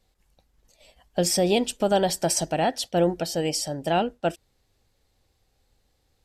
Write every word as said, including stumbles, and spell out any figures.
Els seients poden estar separats per un passadís central per facilitar l'accés.